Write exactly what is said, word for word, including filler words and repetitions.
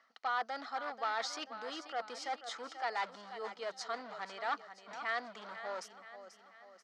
उत्पादनहरू वार्षिक दुई प्रतिशत छुटका लागि योग्य छन् भनेर ध्यान दिनुहोस्।